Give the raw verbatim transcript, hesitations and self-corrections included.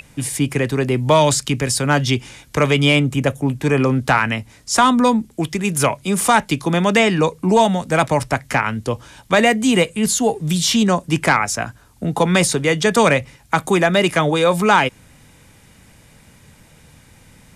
elfi, creature dei boschi, personaggi provenienti da culture lontane. Sandblom utilizzò infatti come modello l'uomo della porta accanto, vale a dire il suo vicino di casa, un commesso viaggiatore a cui l'American Way of Life